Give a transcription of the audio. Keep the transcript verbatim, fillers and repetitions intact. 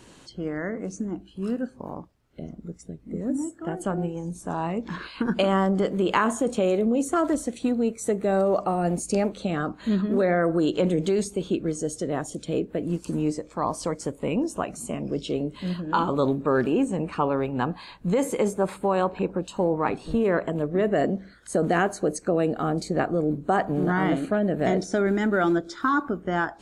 here. Isn't that beautiful? It looks like this. That's on the inside. And the acetate, and we saw this a few weeks ago on Stamp Camp, mm-hmm. where we introduced the heat-resistant acetate, but you can use it for all sorts of things, like sandwiching mm-hmm. uh, little birdies and coloring them. This is the foil paper towel right here, and the ribbon, so that's what's going on to that little button right. on the front of it. And so remember, on the top of that